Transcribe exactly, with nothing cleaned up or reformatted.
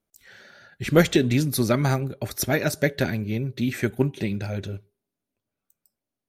Ich möchte in diesem Zusammenhang auf zwei Aspekte eingehen, die ich für grundlegend halte.